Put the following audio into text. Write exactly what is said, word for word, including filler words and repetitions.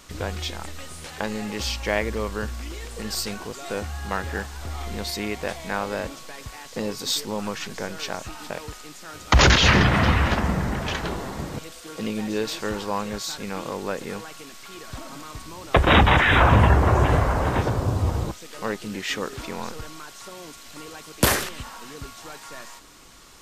gunshot, and then just drag it over in sync with the marker, and you'll see that now that it has a slow motion gunshot effect. And you can do this for as long as, you know, it'll let you. Or you can do short if you want.